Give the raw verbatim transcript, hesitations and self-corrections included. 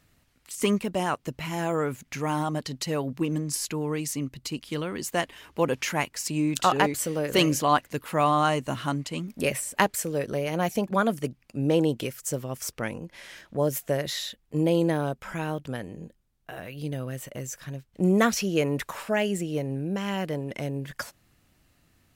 think about the power of drama to tell women's stories in particular? Is that what attracts you to oh, absolutely. Things like The Cry, The Hunting? Yes, absolutely. And I think one of the many gifts of Offspring was that Nina Proudman, uh, you know, as as kind of nutty and crazy and mad and, and